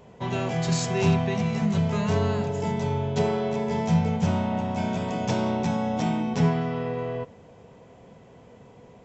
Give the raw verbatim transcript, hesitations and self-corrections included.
Up to sleep in the bath.